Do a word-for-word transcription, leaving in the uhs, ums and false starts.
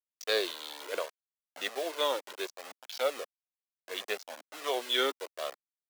Et, alors, les bons vins, ils descendent tout seuls, mais ils descendent toujours mieux quand tu as